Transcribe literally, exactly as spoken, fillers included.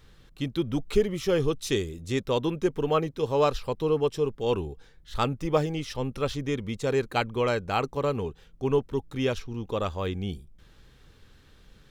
কিন্তু দুঃখের বিষয় হচ্ছে যে তদন্তে প্রমাণিত হওয়ার সতেরো বছর পরও শান্তিবাহিনী সন্ত্রাসীদের বিচারের কাঠগড়ায় দাঁড় করানোর কোনো প্রক্রিয়া শুরু করা হয়নি